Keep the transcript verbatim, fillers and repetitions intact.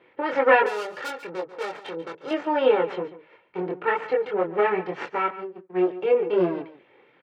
It was a rather uncomfortable question, but easily answered, and depressed him to a very desponding degree indeed.